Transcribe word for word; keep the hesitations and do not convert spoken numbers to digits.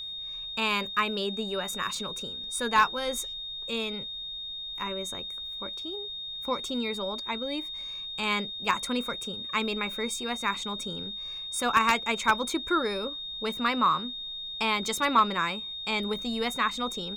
and I made the U S national team. So that was in, I was like fourteen, fourteen years old, I believe. And yeah, twenty fourteen, I made my first U S national team. So I had I traveled to Peru with my mom, and just my mom and I, and with the U S national team.